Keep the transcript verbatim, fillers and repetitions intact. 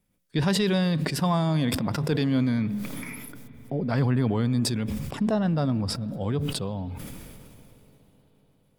사실은 그 상황에 이렇게 맞닥뜨리면은 어, 나의 권리가 뭐였는지를 판단한다는 것은 어렵죠.